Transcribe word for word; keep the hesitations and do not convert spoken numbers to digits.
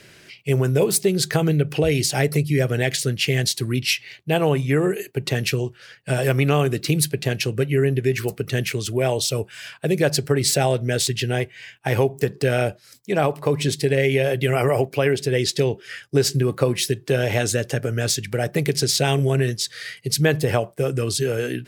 And when those things come into place, I think you have an excellent chance to reach not only your potential, uh, I mean, not only the team's potential, but your individual potential as well. So I think that's a pretty solid message. And I, I hope that, uh, you know, I hope coaches today, uh, you know, I hope players today still listen to a coach that uh, has that type of message. But I think it's a sound one, and it's it's meant to help the, those uh,